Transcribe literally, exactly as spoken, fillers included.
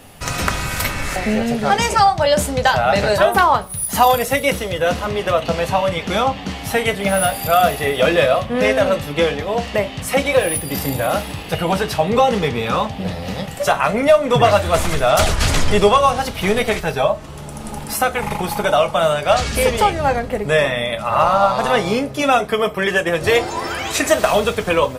음. 한해사원 걸렸습니다. 자, 맵은 그렇죠? 한사원. 사원이 세 개 있습니다. 탑, 미드, 바텀에 사원이 있고요. 세 개 중에 하나가 이제 열려요. 음. 회에 따라서 두 개 열리고 네. 세 개가 열릴 때도 있습니다. 자, 그것을 점거하는 맵이에요. 네. 자, 악령 노바 가지고 왔습니다. 이 노바가 사실 비운의 캐릭터죠. 스타크래프트 고스트가 나올 뻔하다가 스쳐 지나간 캐릭터. 네. 아, 아, 하지만 인기만큼은 블리자드 현재 실제로 나온 적도 별로 없는.